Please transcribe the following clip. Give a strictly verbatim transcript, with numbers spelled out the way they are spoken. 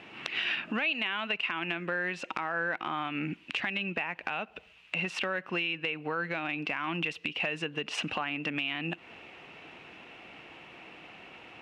Right now, the cow numbers are um, trending back up. Historically, they were going down just because of the supply and demand.